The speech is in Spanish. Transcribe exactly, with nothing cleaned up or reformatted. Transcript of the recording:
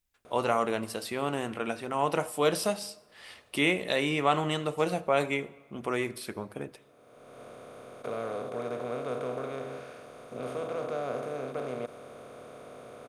otras organizaciones, en relación a otras fuerzas que ahí van uniendo fuerzas para que un proyecto se concrete. Claro, porque te comento esto, porque nosotros, esta, este emprendimiento